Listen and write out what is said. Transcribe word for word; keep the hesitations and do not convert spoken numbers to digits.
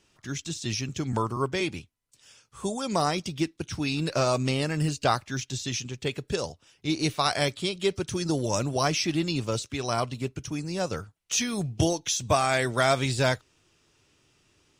doctor's decision to murder a baby. Who am I to get between a man and his doctor's decision to take a pill? If I, I can't get between the one, why should any of us be allowed to get between the other? Two books by Ravi Zacharias